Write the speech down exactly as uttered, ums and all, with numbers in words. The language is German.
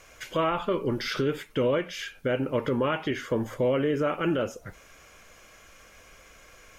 Sprache und Schrift Deutsch werden automatisch vom Vorleser anders akzeptiert.